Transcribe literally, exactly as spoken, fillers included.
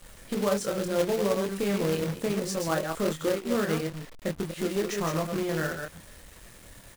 He was of a noble Roman family and famous alike for his great learning and peculiar charm of manner.